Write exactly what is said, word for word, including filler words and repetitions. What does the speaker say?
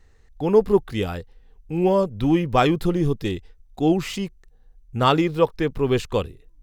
কোন প্রক্রিয়ায় ঙ দুই বায়ুথলি হতে কৌশিক নালীর রক্তে প্রবেশ করে